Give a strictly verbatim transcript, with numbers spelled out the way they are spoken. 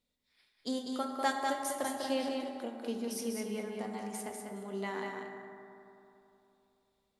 Y con tanto extranjero, creo que ellos sí debieron de analizar como la,